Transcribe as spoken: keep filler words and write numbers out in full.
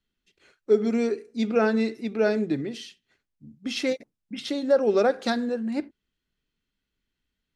Öbürü İbrani İbrahim demiş. Bir şey bir şeyler olarak kendilerini hep